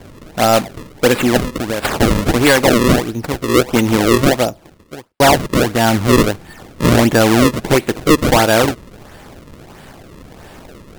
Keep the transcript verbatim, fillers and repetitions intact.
Uh, but if you want to, that's cool. Well, here I got a walk. We can take a look in here. We have a twelve board down here, and uh, we need to take the tape plot out.